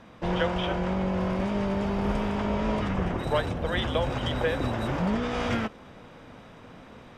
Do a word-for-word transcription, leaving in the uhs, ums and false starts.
junction. Right three long, keep in.